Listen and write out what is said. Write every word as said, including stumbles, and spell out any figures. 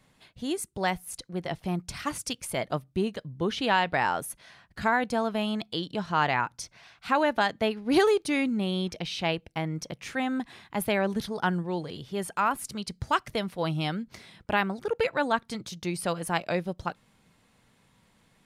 He's blessed with a fantastic set of big, bushy eyebrows. Cara Delevingne, eat your heart out. However, they really do need a shape and a trim as they are a little unruly. He has asked me to pluck them for him, but I'm a little bit reluctant to do so as I overpluck